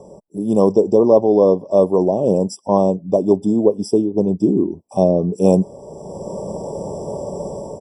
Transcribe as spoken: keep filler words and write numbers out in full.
you know, th- their level of, of reliance on that you'll do what you say you're going to do. Um, and